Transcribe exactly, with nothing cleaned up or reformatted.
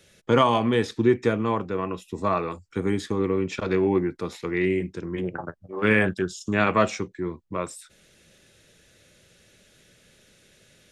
Però a me scudetti al nord mi hanno stufato. Preferisco che lo vinciate voi piuttosto che Inter, Milan, Juventus. Ne la faccio più, basta.